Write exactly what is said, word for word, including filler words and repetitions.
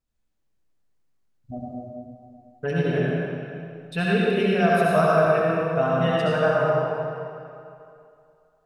हाँ, सही है। चलिए ठीक है, आपसे बात करके तो काफी अच्छा लगा।